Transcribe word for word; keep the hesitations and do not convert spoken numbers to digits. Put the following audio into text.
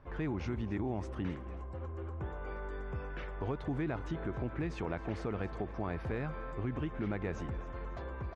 Créé aux jeux vidéo en streaming. Retrouvez l'article complet sur la console rétro point F R, rubrique Le Magazine.